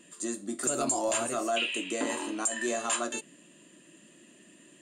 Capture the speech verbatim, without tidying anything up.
Just because I'm hard, I light up the gas and I get hot like a